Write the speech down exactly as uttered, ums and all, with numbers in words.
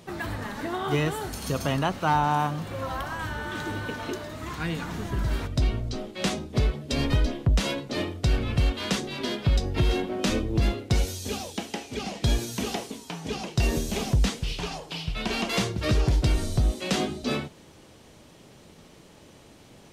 Yes, siapa yang datang? Ayo.